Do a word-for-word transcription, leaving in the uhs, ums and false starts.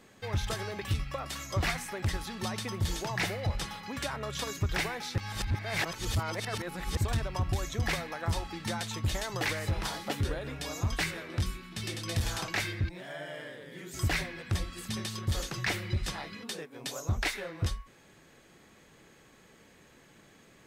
Struggling to keep up or hustling cause you like it and you want more. We got no choice but to run shit. Like you find air busy. So I hit on my boy Junebug like I hope you got your camera ready. Are you ready? Well, I'm chillin'. Give me how I'm getting it. Hey. Use this pen to paint this picture perfect image. How you living? Well, I'm chillin'.